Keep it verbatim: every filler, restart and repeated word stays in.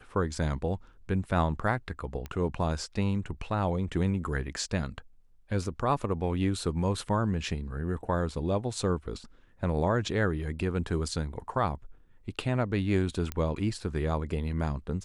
for example, been found practicable to apply steam to plowing to any great extent. As the profitable use of most farm machinery requires a level surface and a large area given to a single crop, it cannot be used as well east of the Allegheny Mountains